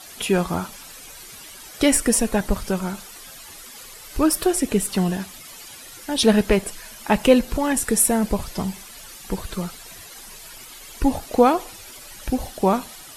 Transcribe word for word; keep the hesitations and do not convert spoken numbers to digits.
tu auras? Qu'est-ce que ça t'apportera? Pose-toi ces questions-là. Ah, je le répète, à quel point est-ce que c'est important pour toi? Pourquoi, pourquoi